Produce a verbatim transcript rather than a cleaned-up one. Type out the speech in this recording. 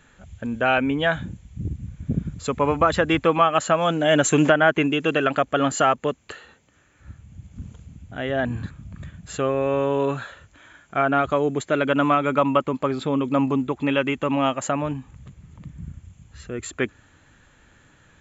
Ang dami niya. So pababa siya dito mga kasamon. Ayan, nasundan natin dito dahil ang kapal ng sapot. Ayan. So uh, nakakaubos talaga ng mga gagamba itong pagsusunog ng bundok nila dito mga kasamon. So expect